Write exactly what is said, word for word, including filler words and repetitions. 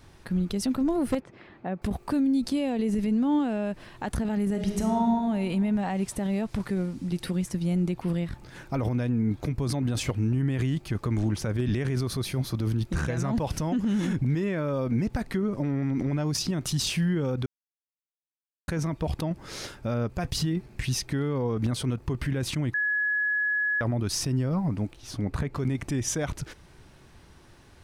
Communication, comment vous faites pour communiquer les événements à travers les habitants et même à l'extérieur pour que les touristes viennent découvrir ? Alors on a une composante bien sûr numérique, comme vous le savez, les réseaux sociaux sont devenus Évidemment. très importants, mais, euh, mais pas que, on, on a aussi un tissu de très important, euh, papier, puisque euh, bien sûr notre population est clairement de seniors, donc ils sont très connectés certes,